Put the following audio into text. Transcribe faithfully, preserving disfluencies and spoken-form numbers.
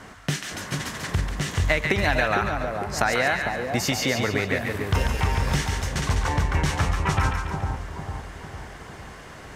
Acting adalah saya di sisi yang berbeda.